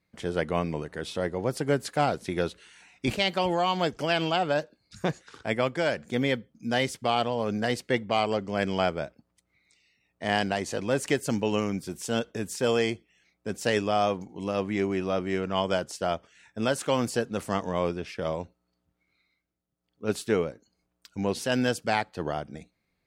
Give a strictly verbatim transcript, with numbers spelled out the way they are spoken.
as I go in the liquor store. I go, what's a good Scotch? He goes, you can't go wrong with Glenlivet. I go, good. Give me a nice bottle, a nice big bottle of Glenlivet. And I said, let's get some balloons. It's it's silly that say love, love you, we love you, and all that stuff. And let's go and sit in the front row of the show. Let's do it. And we'll send this back to Rodney.